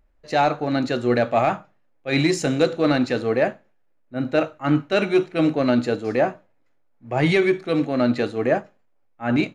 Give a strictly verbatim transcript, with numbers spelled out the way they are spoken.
चार कोनांच्या जोड्या पहा. पहिली संगत कोनांच्या जोड्या, नंतर आंतर व्युत्क्रम कोनांच्या जोड्या, बाह्य व्युत्क्रम कोनांच्या जोड्या आणि